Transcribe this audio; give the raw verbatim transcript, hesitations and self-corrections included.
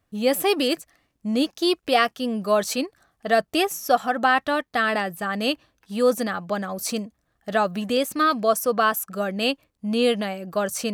यसैबिच, Nikki packing गर्छिन् र त्यस सहरबाट टाढा जाने योजना बनाउँछिन् र विदेशमा बसोबास गर्ने निर्णय गर्छिन्।